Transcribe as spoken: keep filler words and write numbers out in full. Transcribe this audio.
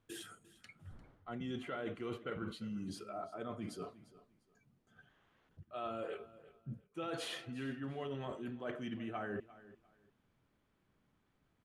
I need to try ghost pepper cheese. Uh, I don't think so. Uh, Dutch, you're you're more than you're likely to be hired.